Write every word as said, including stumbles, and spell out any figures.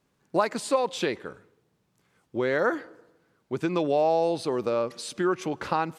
like a salt shaker, where within the walls or the spiritual confines